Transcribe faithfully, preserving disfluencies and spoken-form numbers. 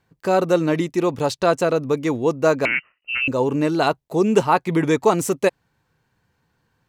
ಸರ್ಕಾರದಲ್ ನಡೀತಿರೋ ಭ್ರಷ್ಟಾಚಾರದ್ ಬಗ್ಗೆ ಓದ್ದಾಗ್ ನಂಗ್ ಅವ್ರ್ನೆಲ್ಲ ಕೊಂದ್ ಹಾಕ್ಬಿಡ್ಬೇಕು ಅನ್ಸತ್ತೆ.